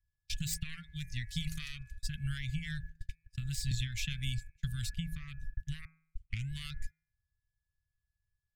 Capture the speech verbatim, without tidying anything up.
To start with your key fob sitting right here. So this is your Chevy Traverse key fob. Lock, unlock.